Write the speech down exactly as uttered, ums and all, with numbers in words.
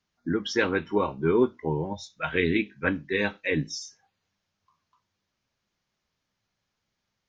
L'Observatoire de Haute-Provence par Eric Walter Elst.